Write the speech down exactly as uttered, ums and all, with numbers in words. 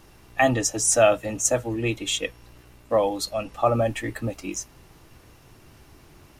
Anders has served in several leadership roles on parliamentary committees.